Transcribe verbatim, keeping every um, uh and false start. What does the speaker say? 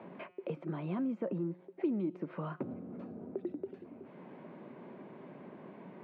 ist Miami so in wie nie zuvor.